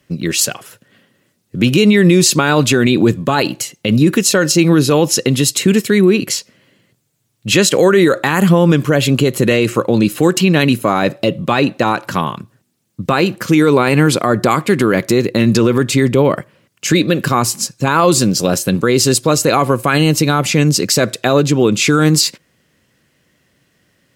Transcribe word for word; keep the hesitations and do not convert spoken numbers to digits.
yourself. Begin your new smile journey with Byte, and you could start seeing results in just two to three weeks. Just order your at-home impression kit today for only fourteen ninety-five at byte dot com. Byte clear aligners are doctor-directed and delivered to your door. Treatment costs thousands less than braces, plus they offer financing options, accept eligible insurance.